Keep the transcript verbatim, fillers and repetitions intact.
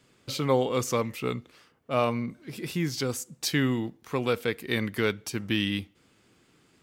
assumption. Um, he's just too prolific and good to be